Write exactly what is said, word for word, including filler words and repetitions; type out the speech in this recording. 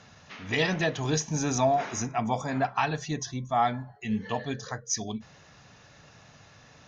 Während der Touristensaison sind am Wochenende alle vier Triebwagen in Doppeltraktion